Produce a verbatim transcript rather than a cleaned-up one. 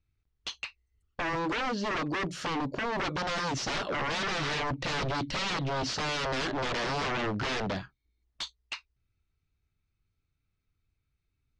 Uongozi wa Godfrey Nkungwa Binaisa wala hautajitaji sana na raia wa Uganda.